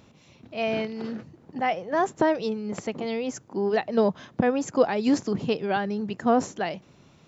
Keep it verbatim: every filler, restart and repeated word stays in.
and like last time in secondary school like no primary school I used to hate running because like